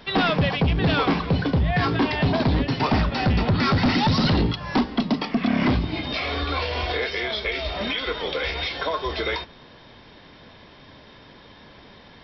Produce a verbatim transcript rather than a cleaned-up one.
Give me love, baby. Give me love. Yeah, man. It is a beautiful day in Chicago today.